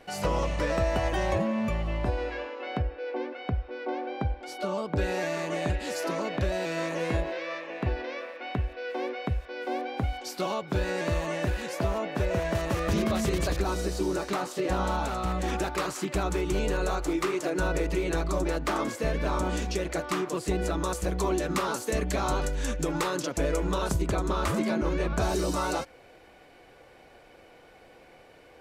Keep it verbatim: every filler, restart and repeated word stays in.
Sto bene, sto bene, sto bene, sto bene, sto bene. Tipa senza classe su una classe A, la classica velina la cui vita è una vetrina come ad Amsterdam. Cerca tipo senza master con le Mastercard, non mangia però mastica, mastica, non è bello ma la